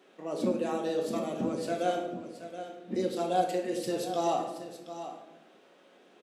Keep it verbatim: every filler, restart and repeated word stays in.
الرسول عليه الصلاة والسلام في صلاة الاستسقاء